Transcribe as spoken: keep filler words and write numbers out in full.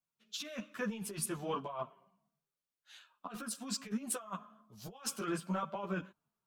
Ce credință este vorba? Altfel spus, credința voastră, le spunea Pavel,